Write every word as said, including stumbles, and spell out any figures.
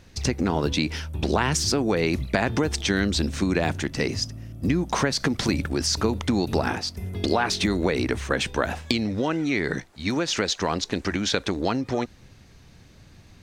Technology blasts away bad breath germs and food aftertaste. New Crest Complete with Scope Dual Blast. Blast your way to fresh breath. In one year, U S restaurants can produce up to one point